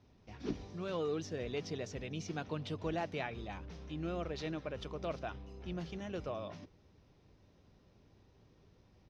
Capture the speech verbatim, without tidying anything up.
Nuevo dulce de leche La Serenísima con chocolate águila. Y nuevo relleno para chocotorta. Imagínalo todo.